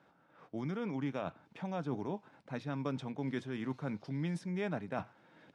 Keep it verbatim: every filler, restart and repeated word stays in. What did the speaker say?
오늘은 우리가 평화적으로 다시 한번 정권 교체를 이룩한 국민 승리의 날이다.